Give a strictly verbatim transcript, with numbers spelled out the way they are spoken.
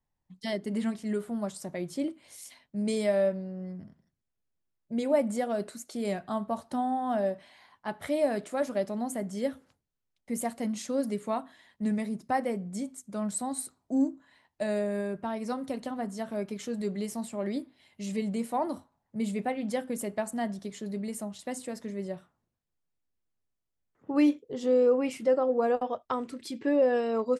Il y a peut-être des gens qui le font, moi je trouve ça pas utile. Mais, euh, mais ouais, dire euh, tout ce qui est important. euh, Après, euh, tu vois, j'aurais tendance à dire que certaines choses, des fois, ne méritent pas d'être dites dans le sens où, euh, par exemple, quelqu'un va dire euh, quelque chose de blessant sur lui, je vais le défendre, mais je vais pas lui dire que cette personne a dit quelque chose de blessant. Je sais pas si tu vois ce que je veux dire. Oui, je, oui, je suis d'accord. Ou alors un tout petit peu euh,